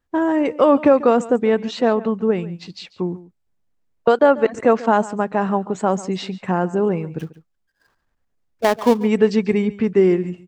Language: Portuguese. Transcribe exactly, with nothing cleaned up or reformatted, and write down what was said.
Ai, o que eu gosto também é do Sheldon doente. Tipo, toda vez que eu faço macarrão com salsicha em casa, eu lembro. É a comida de gripe dele.